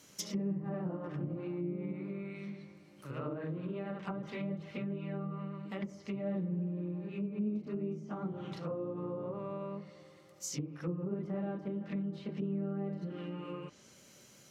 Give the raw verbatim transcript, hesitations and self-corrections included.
to help me. Gloria Patri et Filio et Spiritui Sancto, sicut erat in principio et nunc